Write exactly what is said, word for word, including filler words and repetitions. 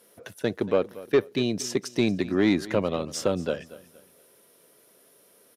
to think about fifteen, sixteen degrees coming on Sunday.